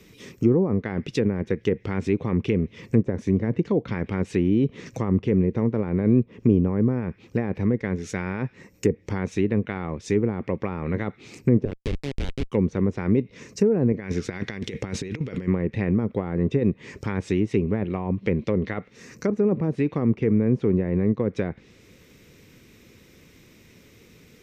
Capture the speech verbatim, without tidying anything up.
อยู่ระหว่างการพิจารณาจะเก็บภาษีความเค็มเนื่องจากสินค้าที่เข้าข่ายภาษีความเค็มในท้องตลาดนั้นมีน้อยมากและอาจทำให้การศึกษาเก็บภาษีดังกล่าวเสียเวลาเปล่าๆนะครับเนื่องจากกรมสรรพสามิตใช้เวลาในการศึกษาการเก็บภาษีรูปแบบใหม่ๆแทนมากกว่าอย่างเช่นภาษีสิ่งแวดล้อมเป็นต้นครับครับสำหรับภาษีความเค็มนั้นส่วนใหญ่นั้นก็จะ